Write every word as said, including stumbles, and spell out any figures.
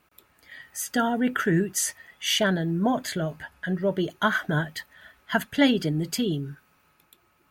Star recruits Shannon Motlop and Robbie Ahmat have played in the team.